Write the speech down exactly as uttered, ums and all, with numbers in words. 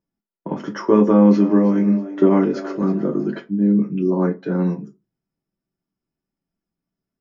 After twelve hours of rowing, Darius climbed out of the canoe and lied down on the